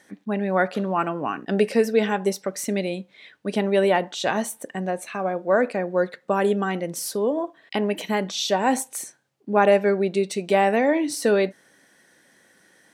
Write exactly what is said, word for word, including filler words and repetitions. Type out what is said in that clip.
when we work in one-on-one. And because we have this proximity, we can really adjust, and that's how I work. I work body, mind, and soul, and we can adjust whatever we do together so it